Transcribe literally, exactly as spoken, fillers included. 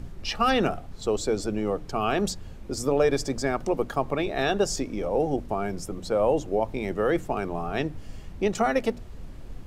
China, so says the New York Times. This is the latest example of a company and a C E O who finds themselves walking a very fine line in trying to get